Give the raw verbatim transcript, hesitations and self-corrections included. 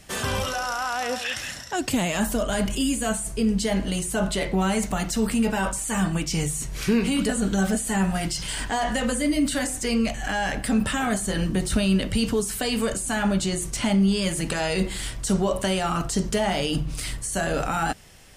Okay, I thought I'd ease us in gently subject-wise by talking about sandwiches. Who doesn't love a sandwich? Uh, there was an interesting uh, comparison between people's favourite sandwiches ten years ago to what they are today. So uh,